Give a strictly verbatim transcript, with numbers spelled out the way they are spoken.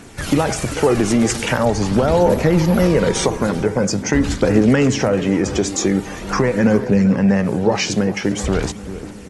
He likes to throw diseased cows as well, occasionally, you know, softening up defensive troops, but his main strategy is just to create an opening and then rush as many troops through it as